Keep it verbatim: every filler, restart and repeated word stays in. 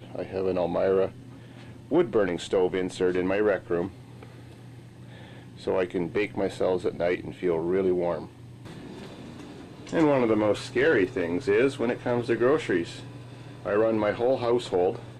I have an Elmira wood-burning stove insert in my rec room, so I can bake my cells at night and feel really warm. And one of the most scary things is when it comes to groceries. I run my whole household